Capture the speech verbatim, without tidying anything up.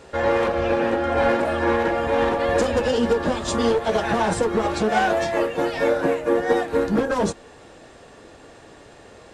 Don't forget you can catch me at the Castle Club tonight.